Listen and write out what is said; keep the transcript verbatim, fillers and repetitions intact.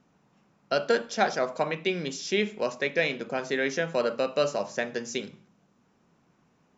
a third charge of committing mischief was taken into consideration for the purpose of sentencing